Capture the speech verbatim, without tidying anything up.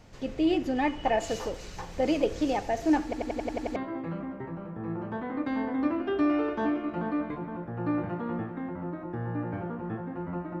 कितीही जुनाट त्रास असो तरी देखील यापासून आपल्याला